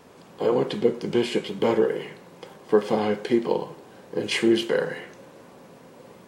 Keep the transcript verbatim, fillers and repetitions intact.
I want to book the Bishop's Buttery for five people in Shrewsbury.